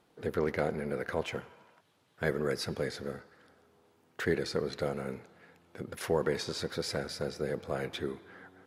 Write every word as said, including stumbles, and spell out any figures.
they've really gotten into the culture. I even read someplace of a treatise that was done on the, the four bases of success as they applied to